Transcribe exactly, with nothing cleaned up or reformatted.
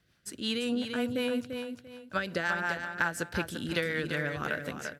eating, I think. My dad, as a picky eater, there are a lot of things